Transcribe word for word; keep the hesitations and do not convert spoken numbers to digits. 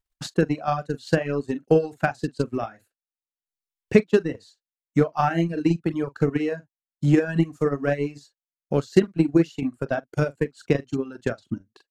master the art of sales in all facets of life. Picture this: you're eyeing a leap in your career, yearning for a raise, or simply wishing for that perfect schedule adjustment.